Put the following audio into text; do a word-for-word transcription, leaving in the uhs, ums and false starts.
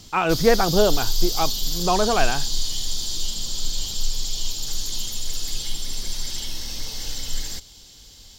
อ่ะพี่ให้ตังค์เพิ่มอ่ะพี่เอาน้องได้เท่าไหร่นะ